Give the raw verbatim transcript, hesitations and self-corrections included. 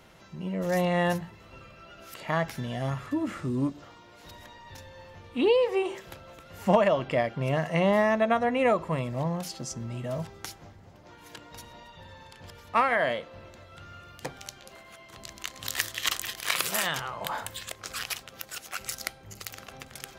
Nidoran, Cacnea, Hoothoot, Eevee, Foil Cacnea, and another Nidoqueen. Well, that's just neato. Alright. Now,